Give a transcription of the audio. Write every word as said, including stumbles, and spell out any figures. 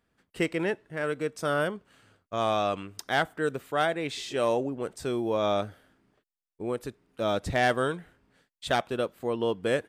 kicking it, had a good time. Um, after the Friday show, we went to uh, we went to uh, Tavern, chopped it up for a little bit.